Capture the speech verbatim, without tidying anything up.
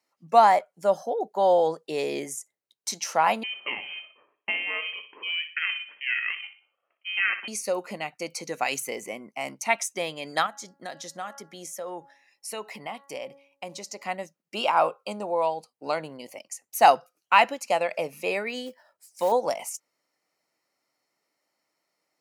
But the whole goal is to try and be so connected to devices and, and texting and not to not just not to be so so connected and just to kind of be out in the world learning new things. So I put together a very full list